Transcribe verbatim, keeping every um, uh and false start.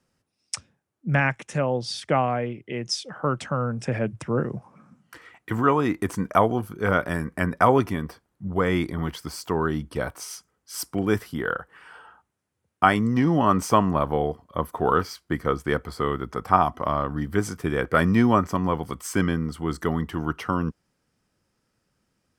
Mac tells Skye it's her turn to head through. It really, it's an, ele- uh, an, an elegant way in which the story gets split here. I knew on some level, of course, because the episode at the top uh, revisited it, but I knew on some level that Simmons was going to return